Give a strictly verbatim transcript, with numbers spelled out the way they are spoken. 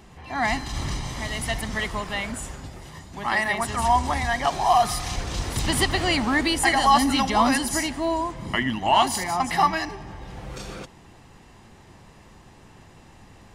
All right. All right, they said some pretty cool things. With Ryan, I went the wrong way and I got lost. Specifically, Ruby said that Lindsay Jones woods. is pretty cool. Are you lost? Awesome. I'm coming.